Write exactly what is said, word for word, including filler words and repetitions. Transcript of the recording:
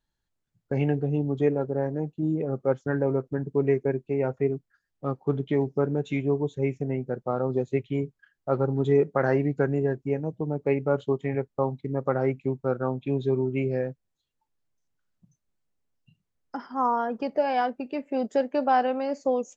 कहीं ना कहीं मुझे लग रहा है ना कि पर्सनल डेवलपमेंट को लेकर के या फिर अ, खुद के ऊपर मैं चीज़ों को सही से नहीं कर पा रहा हूँ। जैसे कि अगर मुझे पढ़ाई भी करनी रहती है ना, तो मैं कई बार सोचने लगता हूँ कि मैं पढ़ाई क्यों कर रहा हूँ, क्यों ज़रूरी है। हाँ, ये तो है यार, क्योंकि फ्यूचर के बारे में सोच